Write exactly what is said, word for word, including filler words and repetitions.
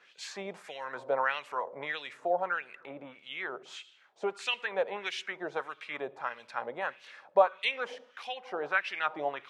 seed form has been around for nearly four hundred eighty years. So it's something that English speakers have repeated time and time again. But English culture is actually not the only